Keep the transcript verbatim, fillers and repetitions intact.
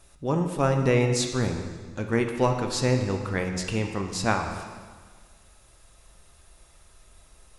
One fine day in spring, a great flock of sandhill cranes came from the south.